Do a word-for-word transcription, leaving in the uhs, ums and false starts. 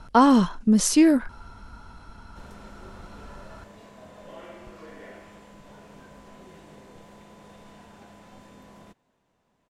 Ah, monsieur.